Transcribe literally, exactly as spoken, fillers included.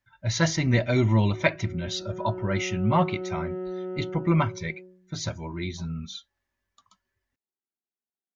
assessing the overall effectiveness of Operation Market Time is problematic for several reasons.